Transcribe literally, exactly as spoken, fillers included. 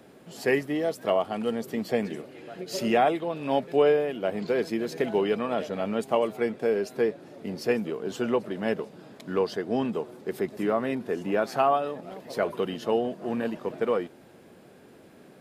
Seis días trabajando en este incendio. Si algo no puede la gente decir es que el gobierno nacional no estaba al frente de este incendio. Eso es lo primero. Lo segundo, efectivamente, el día sábado se autorizó un helicóptero ahí.